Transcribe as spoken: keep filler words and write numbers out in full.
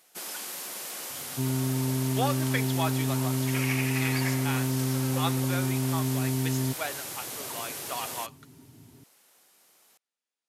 One of the things why I do like Lance Trilogy is, and I'm very kind of like, this is when I feel like Die Hard